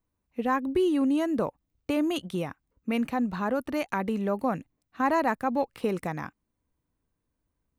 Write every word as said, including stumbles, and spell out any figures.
Rugby union ᱫᱚ ᱴᱮᱢᱮᱡ ᱜᱮᱭᱟ, ᱢᱮᱱᱠᱷᱟᱱ ᱵᱷᱟᱨᱚᱛ ᱨᱮ ᱟᱹᱰᱤ ᱞᱚᱜᱚᱱ ᱦᱟᱨᱟ ᱨᱟᱠᱟᱵᱚᱜ ᱠᱷᱮᱞ ᱠᱟᱱᱟ ᱾